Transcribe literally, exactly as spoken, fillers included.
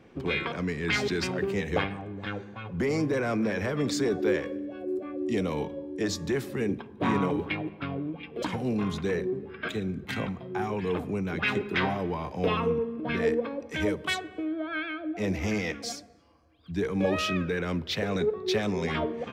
plate. I mean, it's just, I can't help it. Being that I'm that, having said that, you know, it's different, you know, tones that can come out of when I kick the wah-wah on that helps enhance the emotion that I'm channeling